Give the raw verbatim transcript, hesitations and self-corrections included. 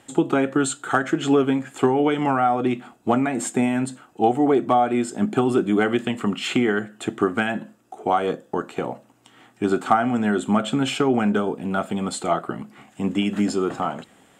diapers, cartridge living, throwaway morality, one-night stands, overweight bodies, and pills that do everything from cheer to prevent, quiet, or kill. It is a time when there is much in the show window and nothing in the stockroom. Indeed, these are the times.